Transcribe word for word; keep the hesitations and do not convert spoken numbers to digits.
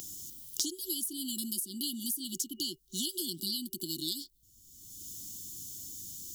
சின்ன வயசுல நடந்த சண்டையை மனசுல வச்சுக்கிட்டு ஏங்க என் கல்யாணத்துக்கு வரல?